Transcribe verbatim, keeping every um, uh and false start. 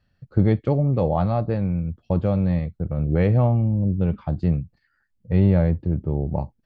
그게 조금 더 완화된 버전의 그런 외형을 가진 에이아이들도 막